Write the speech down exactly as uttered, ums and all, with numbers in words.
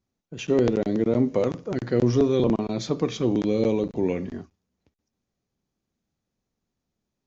Això era en gran part a causa de l'amenaça percebuda a la colònia.